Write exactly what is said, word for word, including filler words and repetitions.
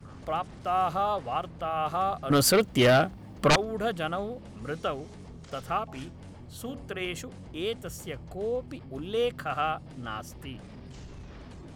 प्राप्ताः वार्ताः अनुसृत्य प्रौढजनौ मृतौ, तथापि सूत्रेषु एतस्य कोऽपि उल्लेखः नास्ति।